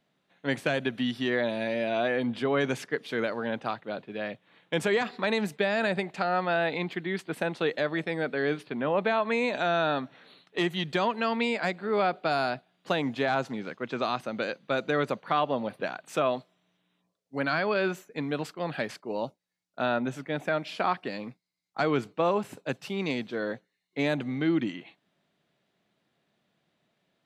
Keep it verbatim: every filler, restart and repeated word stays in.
I'm excited to be here, and I uh, enjoy the scripture that we're going to talk about today. And so, yeah, my name is Ben. I think Tom uh, introduced essentially everything that there is to know about me. Um, if you don't know me, I grew up uh, playing jazz music, which is awesome, but but there was a problem with that. So when I was in middle school and high school, um, this is going to sound shocking, I was both a teenager and moody.